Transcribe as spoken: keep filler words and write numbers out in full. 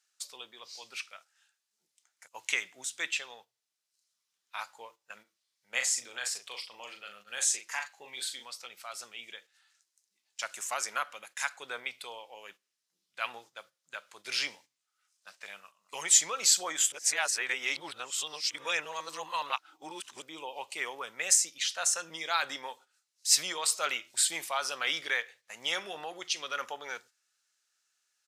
ostalo je bila podrška. Ok, uspećemo ako nam Messi donese to što može da nam donese i kako mi u svim ostalim fazama igre, čak i u fazi napada, kako da mi to ovaj, damo, da, da podržimo na terenu. Oni su imali svoju situacija, jer je Iguš, da su nošli boje nola mamla, u Rusku bilo, ok, ovo je Messi i šta sad mi radimo, svi ostali u svim fazama igre, da njemu omogućimo da nam pomogne.